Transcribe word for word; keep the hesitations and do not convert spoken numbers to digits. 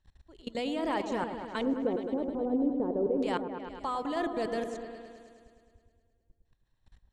इलैयाराजा आणि त्यांच्या भावांनी चालवलेल्या पावलर ब्रदर्स